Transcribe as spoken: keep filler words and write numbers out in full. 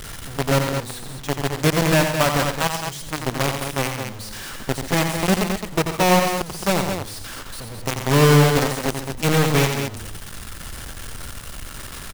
the windows, which had been given them by their passage through the white flames, was transmitted to the cars themselves, so that they glowed as with inner radiance.